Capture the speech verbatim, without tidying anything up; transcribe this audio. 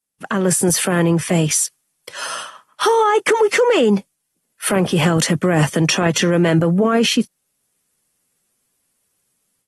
Alison's frowning face. "Hi, can we come in?" Frankie held her breath and tried to remember why she